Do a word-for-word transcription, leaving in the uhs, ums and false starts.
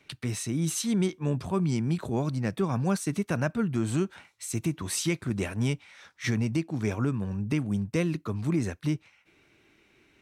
P C ici, mais mon premier micro-ordinateur à moi, c'était un Apple deux E. C'était au siècle dernier. Je n'ai découvert le monde des Wintel, comme vous les appelez,